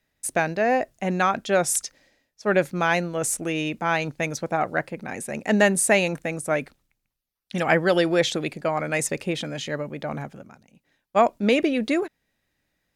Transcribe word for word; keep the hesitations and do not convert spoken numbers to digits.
spend it and not just sort of mindlessly buying things without recognizing and then saying things like, you know, I really wish that we could go on a nice vacation this year, but we don't have the money. Well, maybe you do.